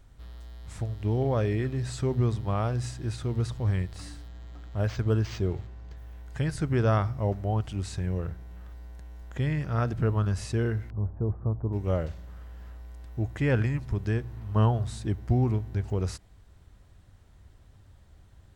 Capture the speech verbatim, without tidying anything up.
Fundou a ele sobre os mares e sobre as correntes. Aí estabeleceu: quem subirá ao monte do Senhor? Quem há de permanecer no seu santo lugar? O que é limpo de mãos e puro de coração,